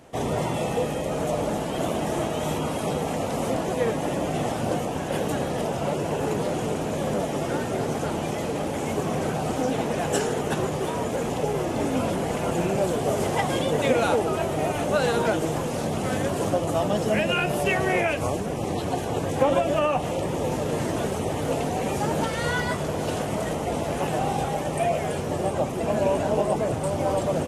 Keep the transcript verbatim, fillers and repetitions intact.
We're not serious! Come on, go!